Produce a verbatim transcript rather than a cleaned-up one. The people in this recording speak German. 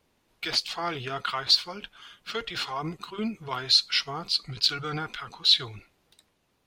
Guestphalia Greifswald führt die Farben grün-weiß-schwarz mit silberner Perkussion.